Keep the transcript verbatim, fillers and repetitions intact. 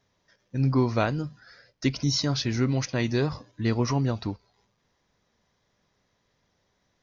Ngo Van, technicien chez Jemont Schneider, les rejoint bientôt.